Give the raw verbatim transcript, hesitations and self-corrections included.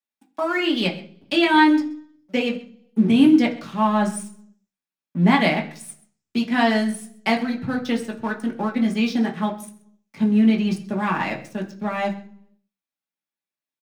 free. And they've named it cosmetics because every purchase supports an organization that helps communities thrive. So it's Thrive